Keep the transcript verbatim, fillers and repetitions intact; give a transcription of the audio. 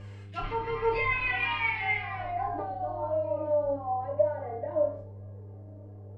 Go, go, go, go. Yeah!